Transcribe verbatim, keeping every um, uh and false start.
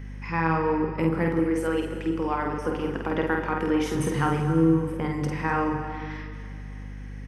how incredibly resilient the people are with looking at the different populations and how they move, and how